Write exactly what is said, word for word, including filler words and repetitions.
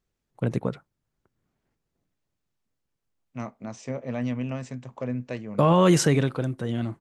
cuarenta y cuatro. No, nació el año mil novecientos cuarenta y uno. Oh, yo sabía que era el cuarenta y uno.